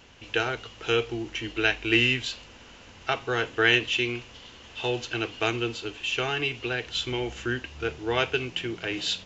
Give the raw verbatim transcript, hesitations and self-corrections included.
dark purple to black leaves, upright branching, holds an abundance of shiny black small fruit that ripen to a